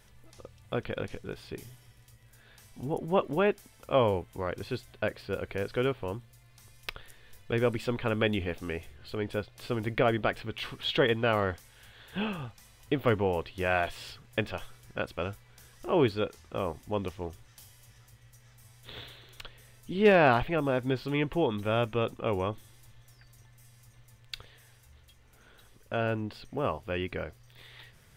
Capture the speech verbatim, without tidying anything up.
Okay, okay, let's see. What, what, where? Oh, right, let's just exit. Okay, let's go to a farm. Maybe there'll be some kind of menu here for me. Something to, something to guide me back to the tr straight and narrow. Info board, yes. Enter. That's better. Oh, is it? Oh, wonderful. Yeah, I think I might have missed something important there, but oh well. And, well, there you go.